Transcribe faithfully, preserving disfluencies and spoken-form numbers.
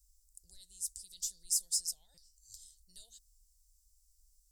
where these prevention resources are, know